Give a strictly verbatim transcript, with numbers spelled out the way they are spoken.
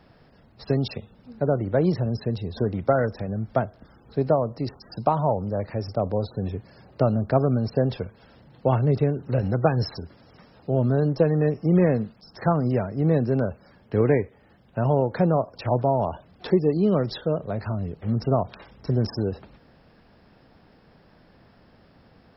申请，要到礼拜一才能申请，所以礼拜二才能办。所以到第十八号我们才开始到 Boston 去，到那 Government Center， 哇，那天冷得半死，我们在那边一面抗议啊，一面真的流泪，然后看到侨胞啊推着婴儿车来抗议，我们知道真的是。